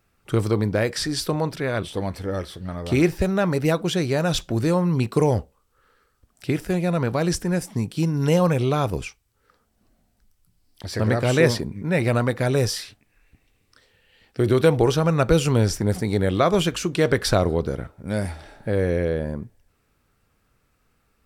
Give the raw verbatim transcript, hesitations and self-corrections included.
του εβδομήντα έξι στο Μοντρεάλ. Στο Μοντρεάλ, στον Καναδά. Και ήρθε να με διάκουσε για ένα σπουδαίο μικρό. Και ήρθε για να με βάλει στην εθνική Νέων Ελλάδος. Να, να με καλέσει. Ναι, για να με καλέσει. Διότι όταν μπορούσαμε να παίζουμε στην εθνική Ελλάδος, εξού και έπαιξα αργότερα. Ναι. Ε,